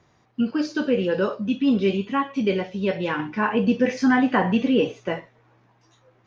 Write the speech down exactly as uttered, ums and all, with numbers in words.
In questo periodo dipinge i ritratti della figlia Bianca e di personalità di Trieste.